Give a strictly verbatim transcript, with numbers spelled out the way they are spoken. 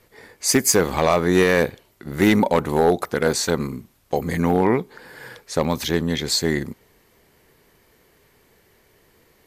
Sice v hlavě vím o dvou, které jsem pominul, samozřejmě, že si